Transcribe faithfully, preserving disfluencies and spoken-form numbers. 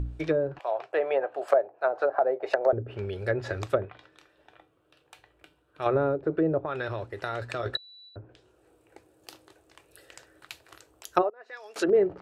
一个哦对面的部分，那这是它的一个相关的品名跟成分。好，那这边的话呢，哈、哦，给大家看一看。好，那现在王子面